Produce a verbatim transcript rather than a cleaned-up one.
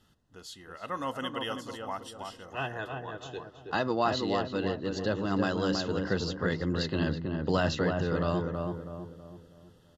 this year. I don't know if anybody else has watched the show. I haven't watched it. I haven't watched it yet, but it, it's definitely on my list for the Christmas break. I'm just going to blast right through it all.